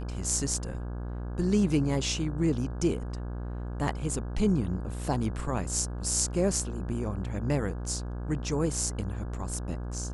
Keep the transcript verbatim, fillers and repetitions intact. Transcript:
suspect his sister, believing as she really did that his opinion of Fanny Price was scarcely beyond her merits, rejoice in her prospects.